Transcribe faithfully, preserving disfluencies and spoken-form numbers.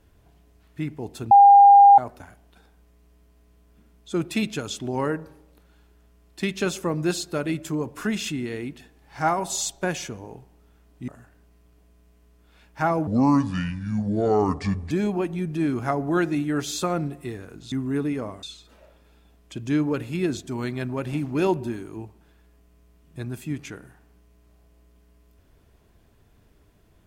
people to out that. So teach us, Lord. Teach us from this study to appreciate how special you are. How worthy you are to do what you do. How worthy your Son is. You really are. To do what he is doing and what he will do in the future.